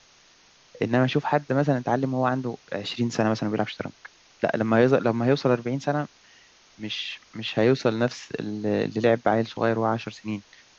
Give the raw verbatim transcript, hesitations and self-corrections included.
انما اشوف حد مثلا اتعلم وهو عنده عشرين سنه مثلا بيلعب شطرنج، لا لما هيوصل لما هيوصل أربعين سنه مش مش هيوصل نفس ال- اللي لعب عيل صغير وهو عشر سنين.